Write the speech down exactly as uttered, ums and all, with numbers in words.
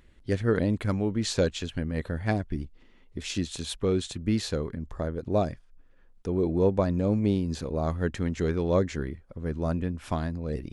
Yet her income will be such as may make her happy, if she is disposed to be so in private life, though it will by no means allow her to enjoy the luxury of a London fine lady.